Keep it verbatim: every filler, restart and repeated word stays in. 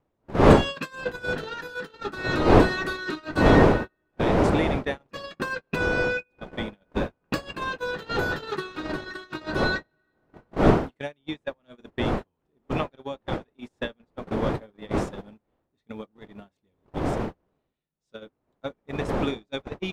It's leading down. A B note there. You can only use that one over the B chord. It's not going to work over the E seven. It's not going to work over the A seven. It's going to work really nicely over the B seven. So in this blues, over the E